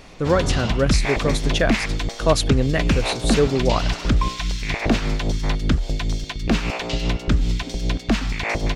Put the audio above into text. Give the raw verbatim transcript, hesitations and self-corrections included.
The right hand rested across the chest, clasping a necklace of silver wire.